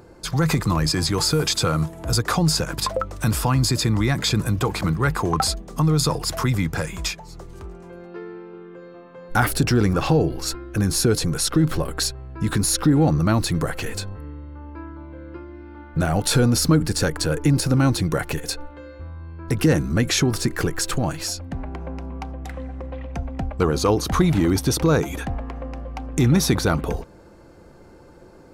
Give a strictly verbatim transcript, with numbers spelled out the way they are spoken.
It recognizes your search term as a concept and finds it in Reaction and Document Records on the results preview page. After drilling the holes and inserting the screw plugs, you can screw on the mounting bracket. Now turn the smoke detector into the mounting bracket. Again, make sure that it clicks twice. The results preview is displayed. In this example,